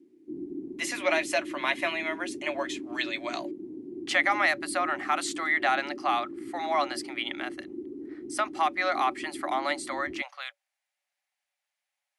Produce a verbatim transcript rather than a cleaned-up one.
This is what I've set for my family members, and it works really well. Check out my episode on how to store your data in the cloud for more on this convenient method. Some popular options for online storage include